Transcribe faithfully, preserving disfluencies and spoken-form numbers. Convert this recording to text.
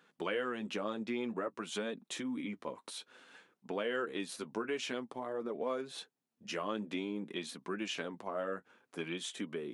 Blair and John Dean represent two epochs. Blair is the British Empire that was. John Dean is the British Empire that is to be.